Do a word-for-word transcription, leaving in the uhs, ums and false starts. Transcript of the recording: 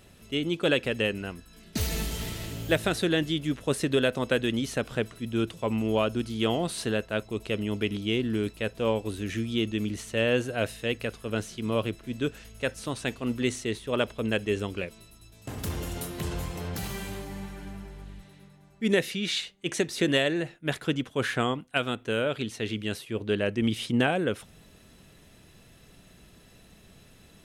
et Nicolas Cadenne. La fin ce lundi du procès de l'attentat de Nice après plus de trois mois d'audience. L'attaque au camion bélier le quatorze juillet deux mille seize a fait quatre-vingt-six morts et plus de quatre cent cinquante blessés sur la promenade des Anglais. Une affiche exceptionnelle mercredi prochain à vingt heures. Il s'agit bien sûr de la demi-finale.